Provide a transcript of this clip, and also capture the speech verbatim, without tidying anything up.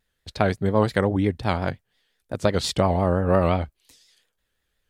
Toast. They've always got a weird tie. That's like a star or a